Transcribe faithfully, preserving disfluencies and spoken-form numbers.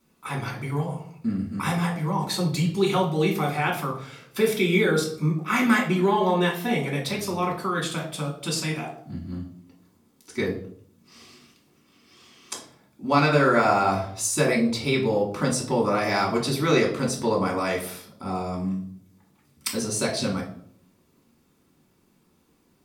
I might be wrong. Mm-hmm. I might be wrong. Some deeply held belief I've had for fifty years, I might be wrong on that thing. And it takes a lot of courage to, to, to say that. Mm-hmm. It's good. One other uh, setting table principle that I have, which is really a principle of my life, um, is a section of my